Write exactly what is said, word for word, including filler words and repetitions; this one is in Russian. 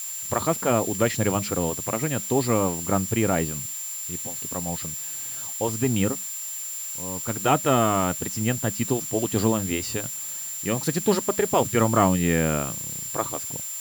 Прохаска удачно реваншировал это поражение, тоже в Гран-при Rising, японский промоушен. Оздемир, когда-то претендент на титул в полутяжелом весе. И он, кстати, тоже потрепал в первом раунде Прохаску.